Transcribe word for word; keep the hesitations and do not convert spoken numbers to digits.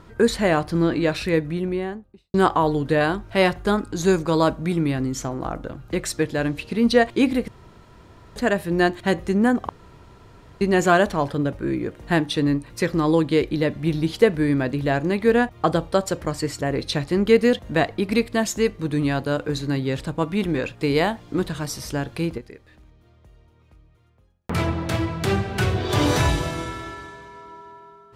öz həyatını yaşaya bilməyən, işinə aludə, həyatdan zövq ala bilməyən insanlardır. Ekspertlərin fikrincə, Y tərəfindən həddindən nəzarət altında böyüyüb. Həmçinin texnologiya ilə birlikdə böyümədiklərinə görə adaptasiya prosesləri çətin gedir və Y nəsli bu dünyada özünə yer tapa bilmir, deyə mütəxəssislər qeyd edib.